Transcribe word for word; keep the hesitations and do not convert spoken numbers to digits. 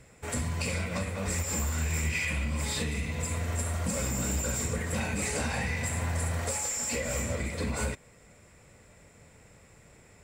Kaya mo ito mahal.